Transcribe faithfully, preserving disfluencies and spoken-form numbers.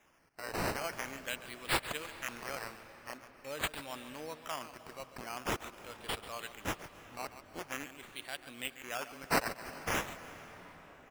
certain that we will still endure him and urge him on no account to give up the arms to the Turkish authorities, not even if we had to make the ultimate sacrifice.